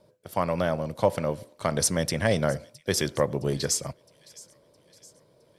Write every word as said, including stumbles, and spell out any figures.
the final nail in the coffin of kind of cementing, hey, no, this is probably just some.